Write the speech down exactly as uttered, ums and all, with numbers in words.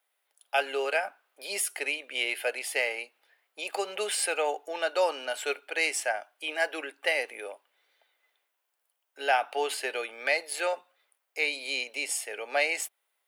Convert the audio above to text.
Allora gli scribi e i farisei gli condussero una donna sorpresa in adulterio, la posero in mezzo e gli dissero: Maestro,